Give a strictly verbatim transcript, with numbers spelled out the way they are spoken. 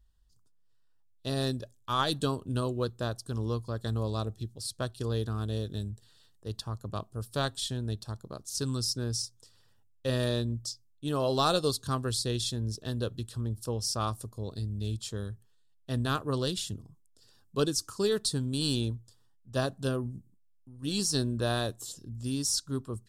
And I don't know what that's going to look like. I know a lot of people speculate on it, and they talk about perfection. They talk about sinlessness. And, you know, a lot of those conversations end up becoming philosophical in nature and not relational. But it's clear to me that the reason that this group of